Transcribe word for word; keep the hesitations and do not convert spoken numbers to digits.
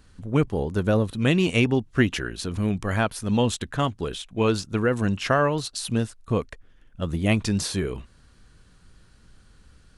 Whipple developed many able preachers, of whom perhaps the most accomplished was the Reverend Charles Smith Cook of the Yankton Sioux.